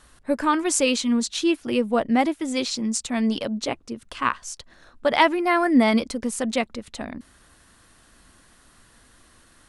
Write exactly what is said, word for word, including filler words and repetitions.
Her conversation was chiefly of what metaphysicians term the objective cast, but every now and then it took a subjective turn.